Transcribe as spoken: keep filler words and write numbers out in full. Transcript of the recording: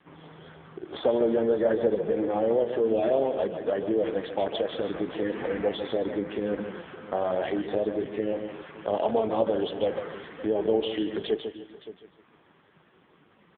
Some of the younger guys that have been in Iowa for a while, I, I do. I think Spot Checks had a good camp. Rainbow's had a good camp. Uh, Hayes had a good camp, uh, among others. But, you know, those three particularly.